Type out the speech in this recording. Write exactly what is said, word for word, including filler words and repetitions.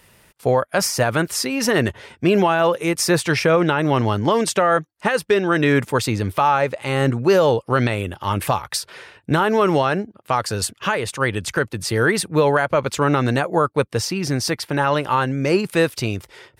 for a seventh season. Meanwhile, its sister show nine one one Lone Star has been renewed for season five and will remain on Fox. nine one one, Fox's highest-rated scripted series, will wrap up its run on the network with the season six finale on May fifteenth,